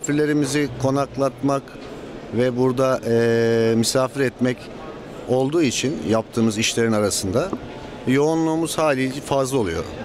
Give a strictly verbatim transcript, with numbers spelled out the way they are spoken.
Misafirlerimizi konaklatmak ve burada e, misafir etmek olduğu için yaptığımız işlerin arasında yoğunluğumuz haliyle fazla oluyor.